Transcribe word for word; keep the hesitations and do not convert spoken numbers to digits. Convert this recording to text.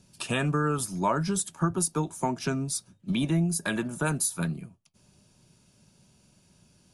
Canberra's largest purpose-built functions, meetings and events venue.